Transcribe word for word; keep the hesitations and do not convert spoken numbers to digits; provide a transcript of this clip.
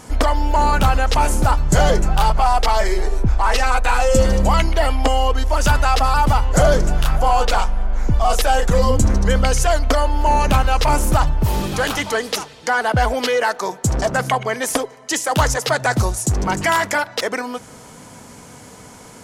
Come on and a pasta. Hey, a papa, eh, a yata, eh. One them more before shut a baba. Hey, father, a cycle. Me me shen come on and a pasta. twenty twenty, Ghana be who miracle. Ebe fa when so, just a watch spectacles. My kaka, every